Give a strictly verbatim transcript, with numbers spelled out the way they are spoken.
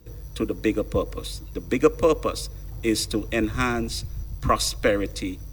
to the bigger purpose. The bigger purpose is to enhance prosperity